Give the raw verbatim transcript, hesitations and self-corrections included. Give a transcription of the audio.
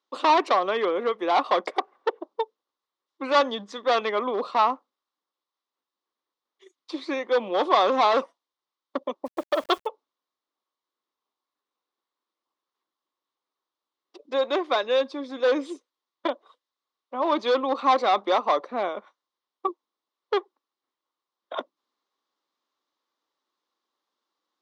哈长得有的时候比他好看，不知道你知不知道那个鹿哈，就是一个模仿他的。对对，反正就是类似。然后我觉得鹿哈长得比较好看。